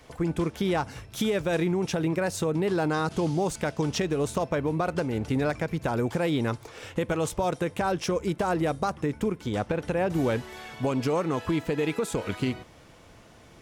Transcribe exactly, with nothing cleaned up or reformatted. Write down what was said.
Qui in Turchia Kiev rinuncia all'ingresso nella NATO, Mosca concede lo stop ai bombardamenti nella capitale ucraina. E per lo sport calcio, Italia batte Turchia per tre a due. Buongiorno, qui Federico Solchi.